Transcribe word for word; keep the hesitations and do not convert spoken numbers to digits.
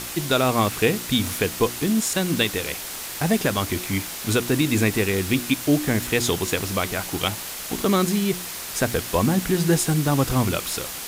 dollars en frais, puis vous ne faites pas une scène d'intérêt. Avec la Banque Q, vous obtenez des intérêts élevés et aucun frais sur vos services bancaires courants. Autrement dit, ça fait pas mal plus de scènes dans votre enveloppe, ça.